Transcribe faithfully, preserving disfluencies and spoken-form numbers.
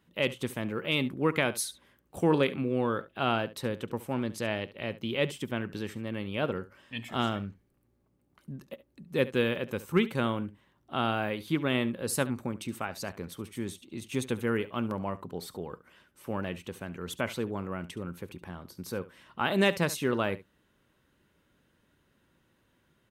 edge defender, and workouts correlate more uh, to, to performance at, at the edge defender position than any other. Interesting. Um, at the at the three cone, uh, he ran a seven point two five seconds, which is is just a very unremarkable score for an edge defender, especially one around two hundred fifty pounds. And so uh, in that test, you're like,